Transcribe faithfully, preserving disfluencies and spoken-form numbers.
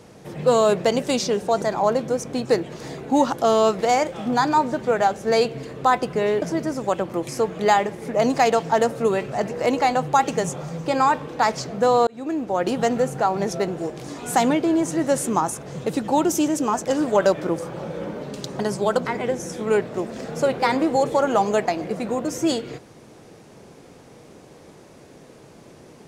uh, beneficial for and all of those people who uh, wear none of the products like particles, so it is waterproof. So blood, any kind of other fluid, any kind of particles cannot touch the human body when this gown has been worn. Simultaneously, this mask, if you go to see this mask, it is waterproof. It is water and it is fluid proof. So it can be worn for a longer time. If you go to see